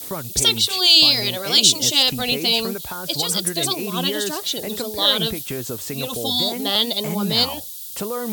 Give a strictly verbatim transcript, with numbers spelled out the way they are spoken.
sexually or in a relationship or anything. It's just, it's, there's a lot of distractions. There's a lot of beautiful men and women. To learn